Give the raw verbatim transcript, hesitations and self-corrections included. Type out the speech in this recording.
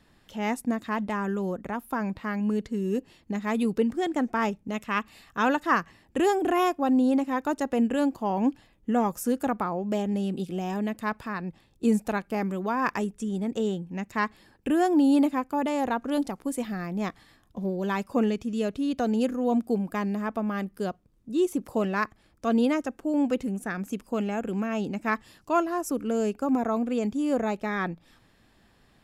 แคสนะคะดาวน์โหลดรับฟังทางมือถือนะคะอยู่เป็นเพื่อนกันไปนะคะเอาละค่ะเรื่องแรกวันนี้นะคะก็จะเป็นเรื่องของหลอกซื้อกระเป๋าแบรนด์เนมอีกแล้วนะคะผ่าน Instagram หรือว่า ไอ จี นั่นเองนะคะเรื่องนี้นะคะก็ได้รับเรื่องจากผู้เสียหายเนี่ยโอ้โหหลายคนเลยทีเดียวที่ตอนนี้รวมกลุ่มกันนะคะประมาณเกือบยี่สิบคนละตอนนี้น่าจะพุ่งไปถึงสามสิบคนแล้วหรือไม่นะคะก็ล่าสุดเลยก็มาร้องเรียนที่รายการ